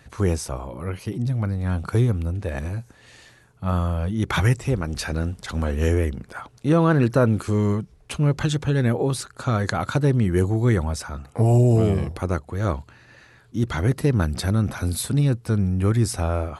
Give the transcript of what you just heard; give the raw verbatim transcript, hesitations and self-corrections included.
부에서 이렇게 인정받는 영화는 거의 없는데 어, 이 바베트의 만찬은 정말 예외입니다. 이 영화는 일단 그 천구백팔십팔 년에 오스카 그러니까 아카데미 외국어 영화상을 오. 받았고요. 이 바베트의 만찬은 단순히 어떤 요리사